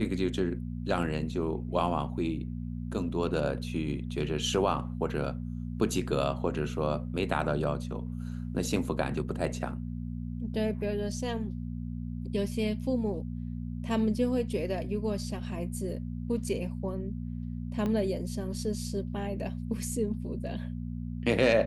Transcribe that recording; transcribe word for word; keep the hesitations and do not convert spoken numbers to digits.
这个就是让人就往往会更多的去觉着失望，或者不及格，或者说没达到要求，那幸福感就不太强。对，比如说像有些父母，他们就会觉得如果小孩子不结婚，他们的人生是失败的，不幸福的。